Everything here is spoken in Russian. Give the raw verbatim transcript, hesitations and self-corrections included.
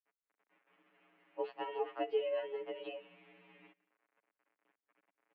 Установка деревянной двери.